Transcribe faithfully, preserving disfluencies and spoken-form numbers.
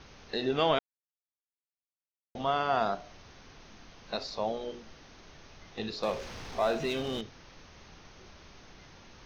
ele não é uma... é só um... eles só fazem um...